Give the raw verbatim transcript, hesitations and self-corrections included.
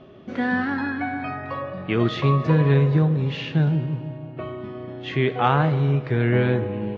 有情的人用一生去爱一个人。